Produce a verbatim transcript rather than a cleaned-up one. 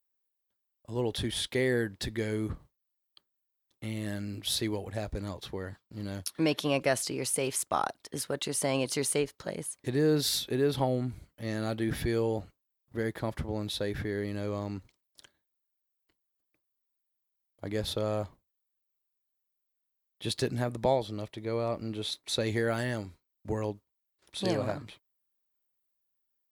a little too scared to go and see what would happen elsewhere, you know. Making Augusta your safe spot is what you're saying. It's your safe place. It is. It is home, and I do feel very comfortable and safe here, you know. Um, I guess uh, just didn't have the balls enough to go out and just say, here I am, world, see yeah, what well. happens.